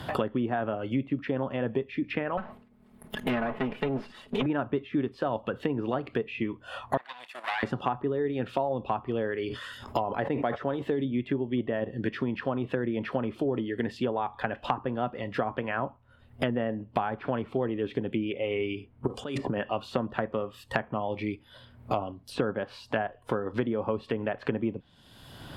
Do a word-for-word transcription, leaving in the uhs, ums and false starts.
Like we have a YouTube channel and a BitChute channel. And I think things, maybe not BitChute itself, but things like BitChute are going to rise in popularity and fall in popularity. Um, I think by twenty thirty, YouTube will be dead. And between twenty thirty and twenty forty, you're going to see a lot kind of popping up and dropping out. And then by twenty forty, there's going to be a replacement of some type of technology um, service that for video hosting that's going to be the